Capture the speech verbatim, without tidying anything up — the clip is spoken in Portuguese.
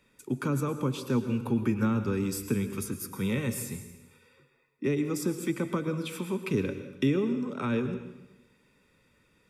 O casal pode ter algum combinado aí estranho que você desconhece, e aí você fica pagando de fofoqueira. Eu... Ah, eu...